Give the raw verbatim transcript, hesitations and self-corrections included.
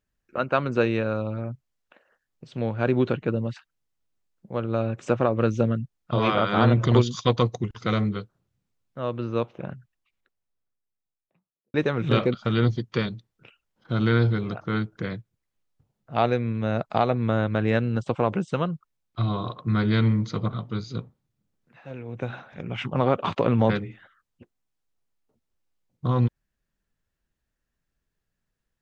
تبقى انت عامل زي آه، اسمه هاري بوتر كده مثلا، ولا تسافر عبر الزمن، او يبقى في اه، انا عالم ممكن كل. اسخطك والكلام ده. اه بالظبط يعني. ليه تعمل فيها لا، كده؟ خلينا في التاني. خلينا في لا. الاختيار التاني. عالم آه، عالم مليان سفر عبر الزمن. اه، مليان سفر عبر الزمن. حلو ده، حلو عشان انا غير اخطاء حلو. الماضي. اه.